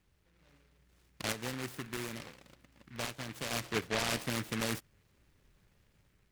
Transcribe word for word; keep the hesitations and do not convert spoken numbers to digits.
Uh, then we should do a background check with Y transformation.